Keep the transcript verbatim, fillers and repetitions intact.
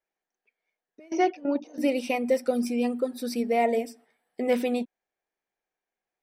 Pese a que muchos dirigentes coincidían con sus ideales, en definitiva,